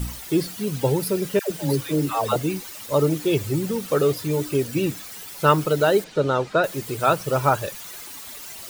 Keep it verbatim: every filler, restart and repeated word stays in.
इसकी बहुसंख्यक मुस्लिम आबादी और उनके हिंदू पड़ोसियों के बीच सांप्रदायिक तनाव का इतिहास रहा है।